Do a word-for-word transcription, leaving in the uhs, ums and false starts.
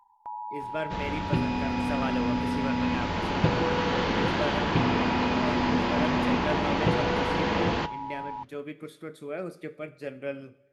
इस बार मेरी पसंद का सवाल होगा, किसी बार मैंने आपको इस बार जनरल नॉलेज और इंडिया में जो भी कुछ कुछ हुआ है उसके ऊपर जनरल